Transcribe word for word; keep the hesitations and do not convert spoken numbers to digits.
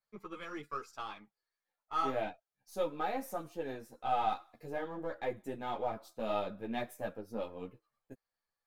for the very first time. Um, yeah. So my assumption is, uh, because I remember I did not watch the the next episode.